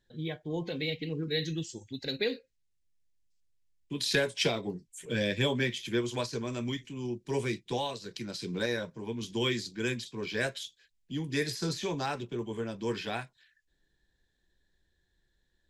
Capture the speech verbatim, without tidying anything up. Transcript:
e atuou também aqui no Rio Grande do Sul. Tudo tranquilo? Tudo certo, Thiago. É, realmente tivemos uma semana muito proveitosa aqui na Assembleia, aprovamos dois grandes projetos e um deles sancionado pelo governador já,